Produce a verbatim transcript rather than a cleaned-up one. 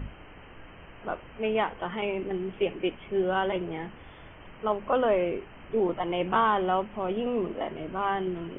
แบบไม่อยากจะให้มันเสี่ยงติดเชื้ออะไรเงี้ยเราก็เลยอยู่แต่ในบ้านแล้วพอยิ่งอยู่แต่ในบ้านมัน